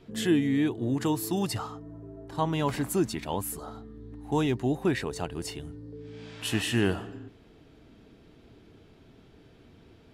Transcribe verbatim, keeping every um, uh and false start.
至于吴州苏家，他们要是自己找死，我也不会手下留情。只是……